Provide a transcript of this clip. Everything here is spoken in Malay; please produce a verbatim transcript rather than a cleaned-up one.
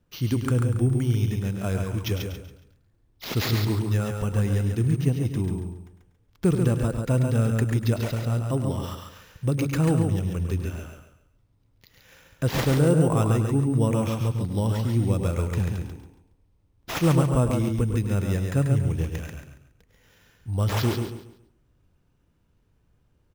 hidupkan bumi dengan air hujan. Sesungguhnya pada yang demikian itu terdapat tanda kebijaksanaan Allah bagi kaum yang mendengar. Assalamualaikum warahmatullahi wabarakatuh. Selamat pagi pendengar yang kami muliakan. Masuk